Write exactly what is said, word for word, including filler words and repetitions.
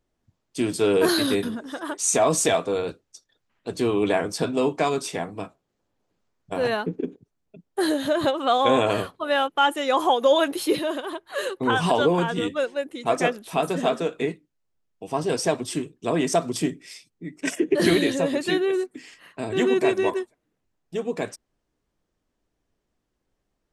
就这一点小小的，呃就两层楼高的墙嘛，啊，对啊，然后呃，后面发现有好多问题，嗯，爬好着爬着多问题，问问题就开始爬着出现了。爬着爬着，诶，我发现我下不去，然后也上不去，有一点上不对对去，对啊，又不对对敢往，对对对，又不敢